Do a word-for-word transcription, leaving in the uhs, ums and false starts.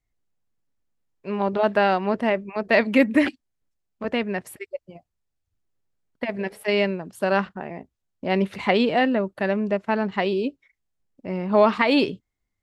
الموضوع ده متعب متعب جدا. متعب نفسيا يعني. متعب نفسيا بصراحة يعني. يعني في الحقيقة لو الكلام ده فعلا حقيقي، آه، هو حقيقي.